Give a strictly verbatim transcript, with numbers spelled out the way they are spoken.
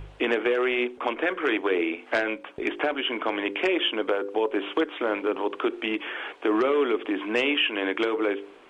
in a very contemporary way and establishing communication about what is Switzerland and what could be the role of this nation in a globalized